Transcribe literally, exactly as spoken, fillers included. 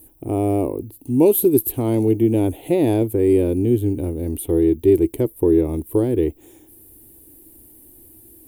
Uh, most of the time, we do not have a uh, news. And, uh, I'm sorry, a Daily Cup for you on Friday.